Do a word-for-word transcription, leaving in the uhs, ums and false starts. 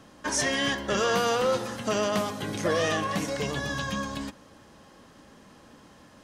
Oh, oh, praying people.